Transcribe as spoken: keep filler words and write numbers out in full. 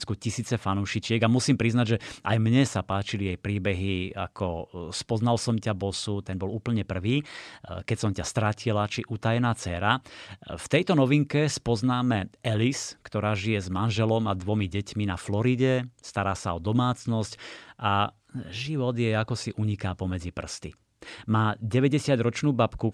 tisíce fanúšičiek a musím priznať, že aj mne sa páčili jej príbehy, ako Spoznal som ťa, bosu, ten bol úplne prvý, Keď som ťa stratila, či Utajená dcéra. V tejto novinke spoznáme Alice, ktorá žije s manželom a dvomi deťmi na Floride, stará sa o domácnosť a život je ako si uniká pomedzi prsty. Má deväťdesiatročnú babku,